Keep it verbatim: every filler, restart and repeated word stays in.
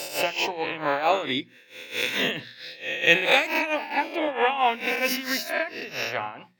sexual immorality. And the guy kind of kept him around because he respected John.